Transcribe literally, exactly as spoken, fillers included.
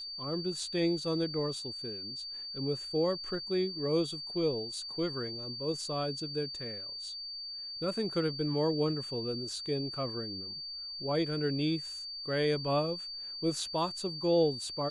adult, armed with stings on their dorsal fins, and with four prickly rows of quills quivering on both sides of their tails. Nothing could have been more wonderful than the skin covering them, white underneath, gray above, with spots of gold sparkling